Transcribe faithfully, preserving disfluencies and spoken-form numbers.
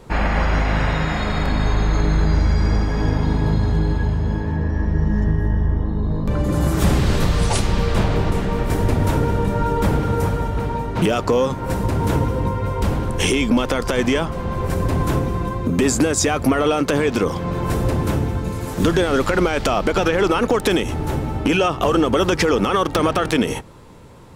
ಯಾಕೋ ಹೀಗ್ ಮಾತಾಡ್ತಾ ಇದೀಯಾ? ಬಿಸ್ನೆಸ್ ಯಾಕೆ ಮಾಡಲ್ಲ ಅಂತ ಹೇಳಿದ್ರು? ದುಡ್ಡೇನಾದ್ರೂ ಕಡಿಮೆ ಆಯ್ತಾ? ಬೇಕಾದ್ರೆ ಹೇಳು, ನಾನು ಕೊಡ್ತೀನಿ. ಇಲ್ಲ ಅವ್ರನ್ನ ಬರೋದಕ್ಕೆ ಹೇಳು, ನಾನು ಅವ್ರ ಹತ್ರ ಮಾತಾಡ್ತೀನಿ.